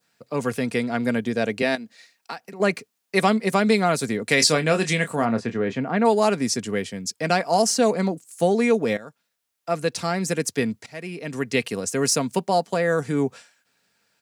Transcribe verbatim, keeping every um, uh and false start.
overthinking. I'm going to do that again. I, like, if I'm if I'm being honest with you, okay, so I know the Gina Carano situation. I know a lot of these situations. And I also am fully aware of the times that it's been petty and ridiculous. There was some football player who